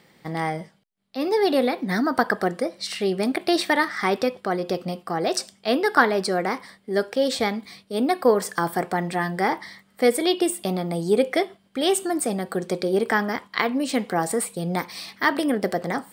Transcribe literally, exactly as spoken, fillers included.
இந்த வீடியோவில் நாம் பார்க்க போகிறது Sri Venkateswara hitech polytechnic college. எந்த காலேஜோட லொக்கேஷன், என்ன கோர்ஸ் ஆஃபர் பண்ணுறாங்க, ஃபெசிலிட்டிஸ் என்னென்ன இருக்குது, பிளேஸ்மெண்ட்ஸ் என்ன கொடுத்துட்டு இருக்காங்க, அட்மிஷன் ப்ராசஸ் என்ன அப்படிங்கிறத பற்றின